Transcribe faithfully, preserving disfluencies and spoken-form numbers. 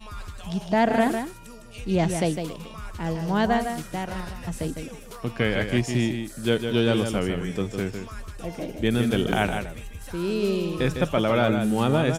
guitarra y aceite. Almohada, guitarra, aceite. Ok, aquí sí, yo, yo ya lo sabía, entonces okay. Vienen del árabe. Sí. Esta palabra almohada es